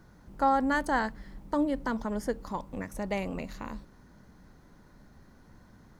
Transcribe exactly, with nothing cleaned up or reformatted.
ก็น่าจะต้องยึดตามความรู้สึกของนักแสดงไหมคะ